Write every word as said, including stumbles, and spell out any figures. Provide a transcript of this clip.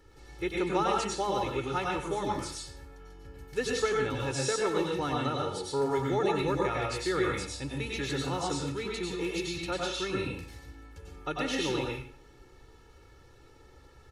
It combines quality with high performance. This treadmill has several incline levels for a rewarding workout experience and features an awesome three point two H D touchscreen. Additionally,